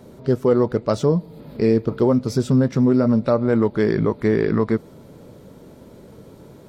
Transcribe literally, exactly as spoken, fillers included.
qué fue lo que pasó, eh, porque bueno, entonces es un hecho muy lamentable lo que, lo que, lo que